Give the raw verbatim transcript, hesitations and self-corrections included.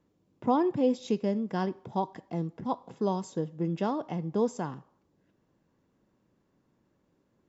Prawn Paste Chicken Garlic Pork and Pork Floss with brinjal and Dosa